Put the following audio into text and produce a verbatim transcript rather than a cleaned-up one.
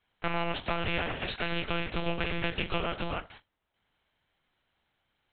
Hamabostaldian eskainiko ditugu behin betiko datuak.